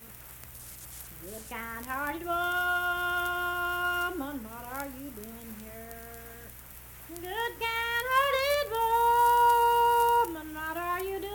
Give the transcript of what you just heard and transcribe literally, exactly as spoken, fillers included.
Good kind-hearted woman, what are you doing here? Good kind-hearted woman, what are you doing?